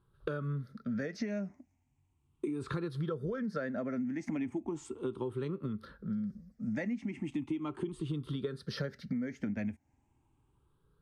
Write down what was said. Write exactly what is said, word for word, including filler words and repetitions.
Ähm, welche, es kann jetzt wiederholend sein, aber dann will ich mal den Fokus äh, drauf lenken. Wenn ich mich mit dem Thema künstliche Intelligenz beschäftigen möchte und deine